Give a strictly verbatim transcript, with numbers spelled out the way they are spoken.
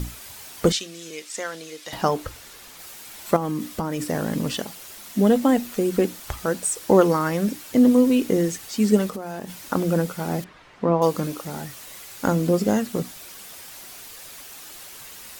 But she needed, Sarah needed the help from Bonnie, Sarah, and Rochelle. One of my favorite parts or lines in the movie is, she's gonna cry, I'm gonna cry, we're all gonna cry. Um, those guys were